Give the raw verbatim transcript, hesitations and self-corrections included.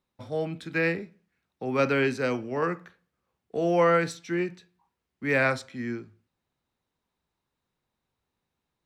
home today, or whether it's at work or street, we ask you,